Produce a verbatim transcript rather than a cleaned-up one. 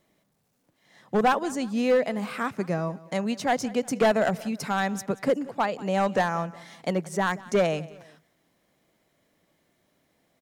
Well, that was a year and a half ago, and we tried to get together a few times, but couldn't quite nail down an exact day.